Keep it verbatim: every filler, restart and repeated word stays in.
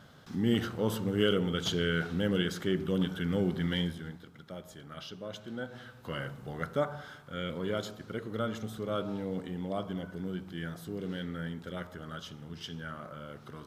Mi osobno vjerujemo da će Memory Escape donijeti novu dimenziju interpretacije naše baštine, koja je bogata, ojačati prekograničnu suradnju i mladima ponuditi jedan suvremen, interaktivan način učenja kroz